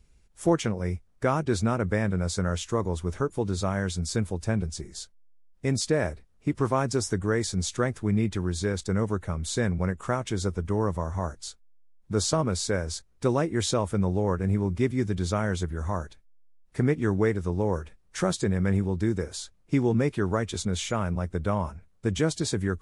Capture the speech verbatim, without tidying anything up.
Fortunately, God does not abandon us in our struggles with hurtful desires and sinful tendencies. Instead, He provides us the grace and strength we need to resist and overcome sin when it crouches at the door of our hearts. The psalmist says, "Delight yourself in the Lord and He will give you the desires of your heart." Commit your way to the Lord, trust in Him and He will do this. He will make your righteousness shine like the dawn, the justice of your